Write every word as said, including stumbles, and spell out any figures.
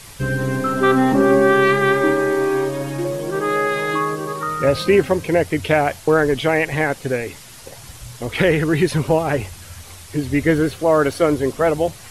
Yeah, Steve from Connected Cat wearing a giant hat today. Okay, the reason why is because this Florida sun's incredible.